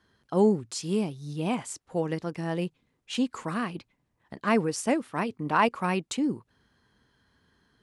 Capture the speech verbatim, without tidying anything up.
Oh, dear, yes, poor little girlie. She cried, and I was so frightened I cried too.